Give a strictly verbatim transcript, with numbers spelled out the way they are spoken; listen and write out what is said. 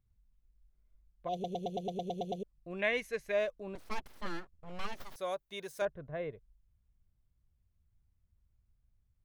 उन्नैस सए उनसठ सँ उन्नैस सए तिरसठ धरि।